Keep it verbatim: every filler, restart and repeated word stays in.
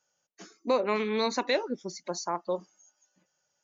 Boh, non, non sapevo che fossi passato.